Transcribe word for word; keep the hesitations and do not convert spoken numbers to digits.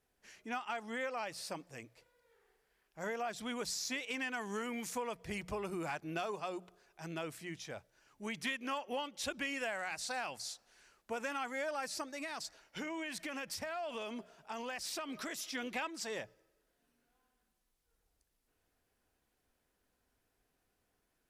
You know, I realized something. I realized we were sitting in a room full of people who had no hope and no future. We did not want to be there ourselves. But then I realized something else. Who is going to tell them unless some Christian comes here?